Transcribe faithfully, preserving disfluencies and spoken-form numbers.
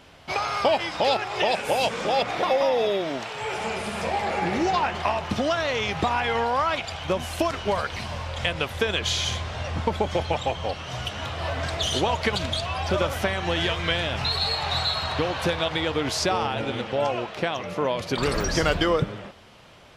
Oh, oh, oh, oh, oh, oh. What a play by Wright. The footwork and the finish. Welcome to the family, young man. Goaltending on the other side, and the ball will count for Austin Rivers. Can I do it?